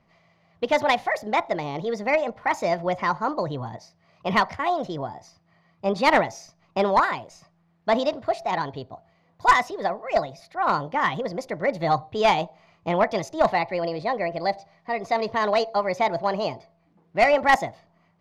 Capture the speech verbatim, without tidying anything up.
Because when I first met the man, he was very impressive with how humble he was, and how kind he was, and generous, and wise. But he didn't push that on people. Plus, he was a really strong guy. He was Mister Bridgeville, P A, and worked in a steel factory when he was younger and could lift one hundred seventy pound weight over his head with one hand. Very impressive.